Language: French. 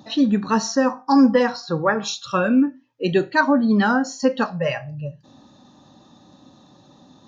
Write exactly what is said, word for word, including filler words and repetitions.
Fille du brasseur Anders Wahlström et de Carolina Zetterberg.